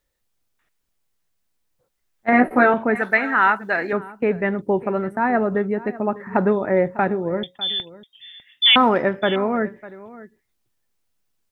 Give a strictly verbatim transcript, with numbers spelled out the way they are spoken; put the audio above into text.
É, foi uma coisa bem rápida. E eu fiquei vendo o povo falando assim, ah, ela devia ter colocado é, Firework. Não, é Firework.